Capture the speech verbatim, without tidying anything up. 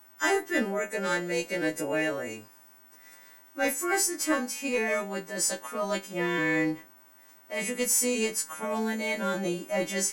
I've been working on making a doily. My first attempt here with this acrylic yarn. As you can see, it's curling in on the edges